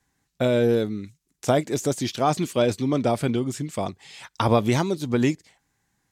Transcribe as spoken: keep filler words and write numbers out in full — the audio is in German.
ähm, zeigt es, dass die Straßen frei ist, nur man darf ja nirgends hinfahren. Aber wir haben uns überlegt,